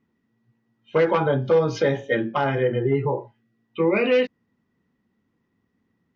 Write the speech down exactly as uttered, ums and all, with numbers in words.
Fue cuando entonces el padre me dijo: tú eres